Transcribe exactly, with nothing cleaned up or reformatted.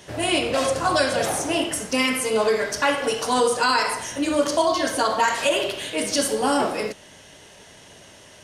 Hey, those colors are snakes dancing over your tightly closed eyes, and you will have told yourself that ache is just love.